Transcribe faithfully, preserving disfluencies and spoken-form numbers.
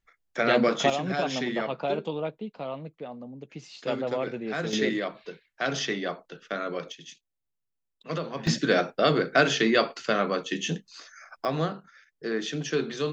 Yani Fenerbahçe için karanlık her şeyi anlamında, hakaret yaptı. olarak değil, karanlık bir anlamında pis işler Tabii de tabii. vardı diye Her şeyi söylüyorum. yaptı. Her şeyi yaptı Fenerbahçe için. Adam hapis bile yattı abi. Her şeyi yaptı Fenerbahçe için. Ama e, şimdi şöyle biz